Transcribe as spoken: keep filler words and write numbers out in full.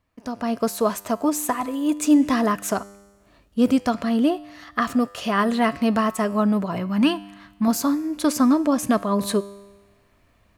तपाईँको स्वास्थ्यको साह्रै चिन्ता लाग्छ। यदि तपाईँले आफ्नो ख्याल राख्ने बाचा गर्नुभयो भने म सञ्चोसँग बस्न पाउँछु।